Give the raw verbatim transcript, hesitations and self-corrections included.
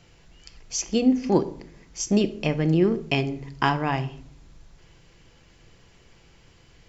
Skinfood Snip Avenue and Arai